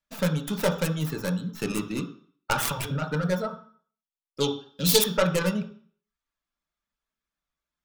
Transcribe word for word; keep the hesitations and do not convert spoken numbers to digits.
famille, toute sa famille et ses amis, c'est l'aider à changer de marque de magasin. Donc, l'idée, c'est pas le galvanique.